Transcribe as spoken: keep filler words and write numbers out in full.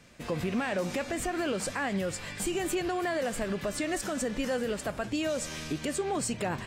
Confirmaron que a pesar de los años, siguen siendo una de las agrupaciones consentidas de los tapatíos y que su música